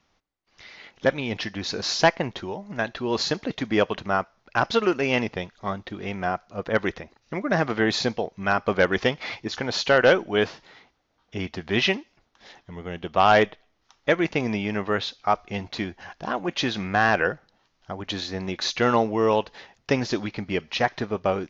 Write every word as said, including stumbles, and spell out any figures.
Let me introduce a second tool, and that tool is simply to be able to map absolutely anything onto a map of everything. And we're going to have a very simple map of everything. It's going to start out with a division, and we're going to divide everything in the universe up into that which is matter, uh, which is in the external world, things that we can be objective about,